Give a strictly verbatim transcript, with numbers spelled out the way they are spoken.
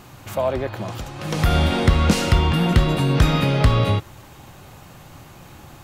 Erfahrungen gemacht.